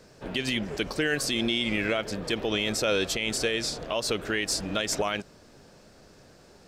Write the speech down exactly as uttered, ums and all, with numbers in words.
It gives you the clearance that you need, and you don't have to dimple the inside of the chainstays. Also creates nice lines.